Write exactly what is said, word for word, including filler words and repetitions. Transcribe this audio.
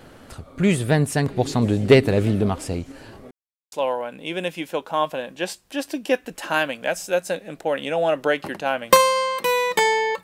Plus vingt-cinq pour cent de dette à la ville de Marseille. Slower one, even if you feel confident, just just to get the timing. That's that's important. You don't want to break your timing.